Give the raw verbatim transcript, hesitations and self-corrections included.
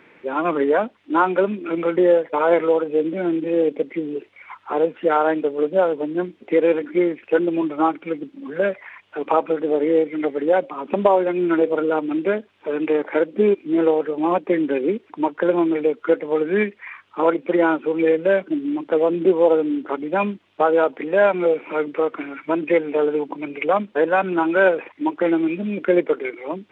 ஆனபடியா நாங்களும் எங்களுடைய தாயர்களோடு சேர்ந்து வந்து பற்றி அரசு ஆராய்ந்த பொழுது அது கொஞ்சம் தேர்தலுக்கு இரண்டு மூன்று நாட்களுக்கு உள்ள பாப்பட்டு வருகை இருக்கின்றபடியா அசம்பாவிதங்கள் நடைபெறலாம் என்று அதனுடைய கருத்து மேலோட்டமாக தெரிந்தது. மக்களும் எங்களுடைய கேட்ட பொழுது அவர் இப்படியான சூழ்நிலையில மக்கள் வந்து போறதன் கடிதம் பாதுகாப்பில்லை, அங்க வன்செயல் அல்லது ஊக்கம் என்றெல்லாம் அதெல்லாம் நாங்கள் மக்களிடம் வந்து கேள்விப்பட்டிருக்கிறோம்.